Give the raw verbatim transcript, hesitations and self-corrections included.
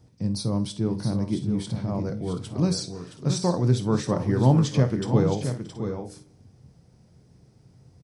And so I'm still kind of getting used to how that works. But let's let's start with this verse right here, Romans chapter twelve.